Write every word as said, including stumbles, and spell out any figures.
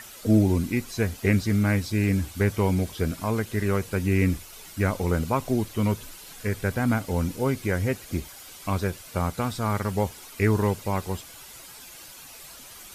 Kuulun itse ensimmäisiin vetoomuksen allekirjoittajiin ja olen vakuuttunut, että tämä on oikea hetki asettaa tasa-arvo Eurooppaa koskien